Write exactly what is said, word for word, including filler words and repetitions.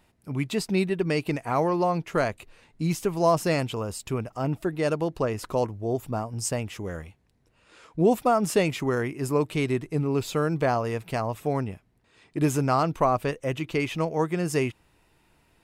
We just needed to make an hour-long trek east of Los Angeles to an unforgettable place called Wolf Mountain Sanctuary. Wolf Mountain Sanctuary is located in the Lucerne Valley of California. It is a nonprofit educational organization